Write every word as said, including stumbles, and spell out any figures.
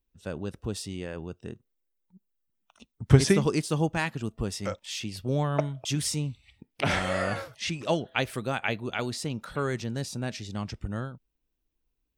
with pussy, uh, with the pussy. It's the, whole, it's the whole package with pussy. Uh, She's warm, juicy. Uh, she. Oh, I forgot. I I was saying courage and this and that. She's an entrepreneur.